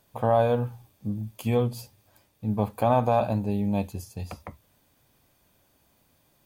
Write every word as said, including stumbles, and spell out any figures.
Crier Guilds in both Canada and the United States.